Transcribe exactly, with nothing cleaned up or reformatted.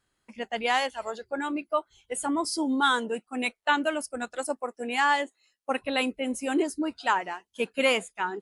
Secretaría de Desarrollo Económico, estamos sumando y conectándolos con otras oportunidades porque la intención es muy clara, que crezcan,